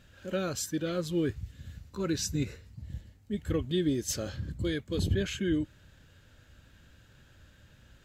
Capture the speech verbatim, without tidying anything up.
rast i razvoj korisnih mikrogljivica koje pospješuju